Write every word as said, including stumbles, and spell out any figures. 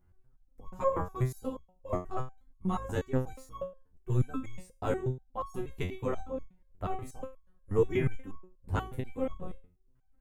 পথাৰৰ শস্য অৰ্থাৎ মাহজাতীয় শস্য, তৈলবীজ আৰু পাচলি খেতি কৰা হয়। তাৰ পিছত ৰবি ঋতুত ধান খেতি কৰা হয়।